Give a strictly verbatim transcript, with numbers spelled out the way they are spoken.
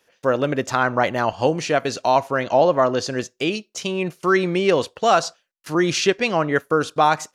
For a limited time right now, Home Chef is offering all of our listeners eighteen free meals plus free shipping on your first box